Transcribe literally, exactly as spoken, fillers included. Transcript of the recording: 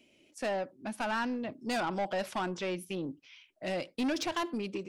مثلا نه موقع فاندریزینگ اینو چقدر میدید